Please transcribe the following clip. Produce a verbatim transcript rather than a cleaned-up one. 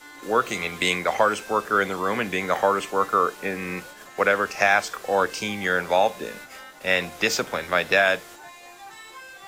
working and being the hardest worker in the room and being the hardest worker in whatever task or team you're involved in. And discipline. My dad